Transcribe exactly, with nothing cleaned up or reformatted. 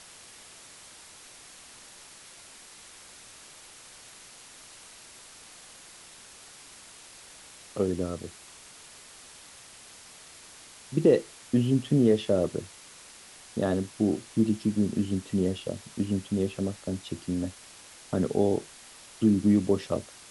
Öyle abi. Bir de üzüntünü yaşa abi. Yani bu bir iki gün üzüntünü yaşa. Üzüntünü yaşamaktan çekinme. Hani o duyguyu boşalt.